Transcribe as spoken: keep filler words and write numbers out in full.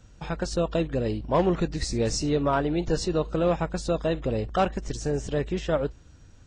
waxaa ka soo qayb galay maamulka dugsigaasi iyo macallimiinta sidoo kale waxaa ka soo qayb galay qaar ka tirsan saraakiisha